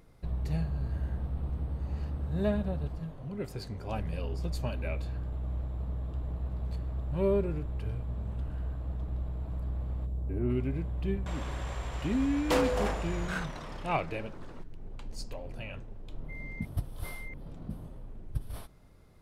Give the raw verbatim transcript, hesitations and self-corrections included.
I wonder if this can climb hills. Let's find out. Oh, damn it. Stalled hand.